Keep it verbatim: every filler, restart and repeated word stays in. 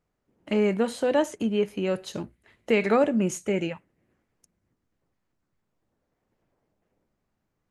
Eh, dos horas y dieciocho. Terror, misterio.